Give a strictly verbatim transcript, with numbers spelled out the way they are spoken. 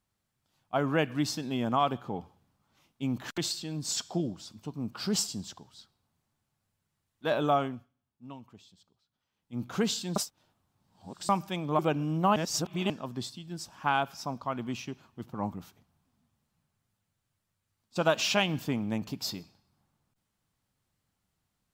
I read recently an article in Christian schools. I'm talking Christian schools, let alone non-Christian schools. In Christian schools, something like over ninety percent of the students have some kind of issue with pornography. So that shame thing then kicks in.